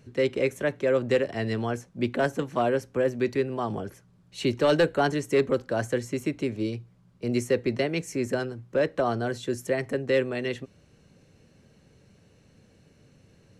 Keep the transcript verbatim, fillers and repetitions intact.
take extra care of their animals because the virus spreads between mammals. She told the country's state broadcaster C C T V, in this epidemic season, pet owners should strengthen their management